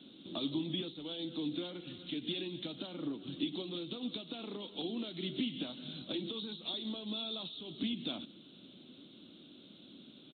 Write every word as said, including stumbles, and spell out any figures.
Algún día se va a encontrar que tienen catarro, y cuando les da un catarro o una gripita, entonces, ¡ay mamá, la sopita!